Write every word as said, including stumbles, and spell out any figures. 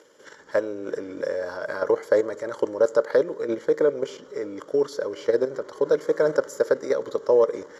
هل هروح في اي مكان اخد مرتب حلو؟ الفكره مش الكورس او الشهاده اللي انت بتاخدها، الفكره انت بتستفاد ايه او بتتطور ايه.